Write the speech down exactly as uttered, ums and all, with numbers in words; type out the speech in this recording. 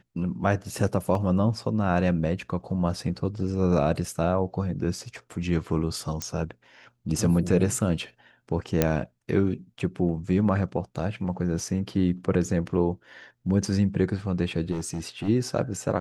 Mas, de certa forma, não só na área médica, como assim, em todas as áreas está ocorrendo esse tipo de evolução, sabe? Isso é muito Uhum. interessante, porque ah, eu, tipo, vi uma reportagem, uma coisa assim, que, por exemplo, muitos empregos vão deixar de existir, sabe? Será